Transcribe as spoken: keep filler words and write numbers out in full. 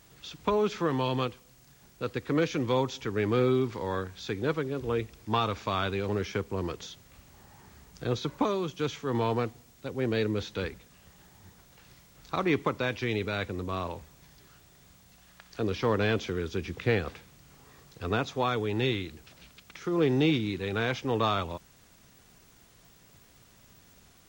Suppose for a moment that the Commission votes to remove or significantly modify the ownership limits. And suppose, just for a moment, that we made a mistake. How do you put that genie back in the bottle? And the short answer is that you can't. And that's why we need, truly need, a national dialogue.